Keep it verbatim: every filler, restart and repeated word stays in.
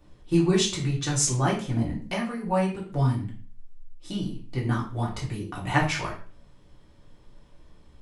He wished to be just like him in every way but one. He did not want to be a bachelor.